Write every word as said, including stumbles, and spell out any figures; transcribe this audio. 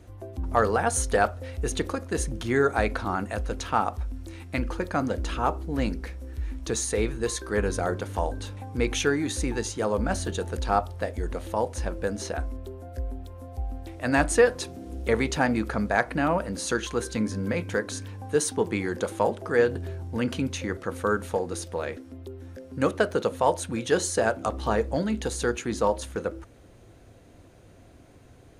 Our last step is to click this gear icon at the top and click on the top link to save this grid as our default. Make sure you see this yellow message at the top that your defaults have been set. And that's it. Every time you come back now and search listings in Matrix, this will be your default grid linking to your preferred full display. Note that the defaults we just set apply only to search results for the